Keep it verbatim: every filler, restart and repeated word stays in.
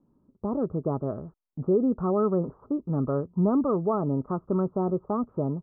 Better together. J D Power ranks Sleep Number number one in customer satisfaction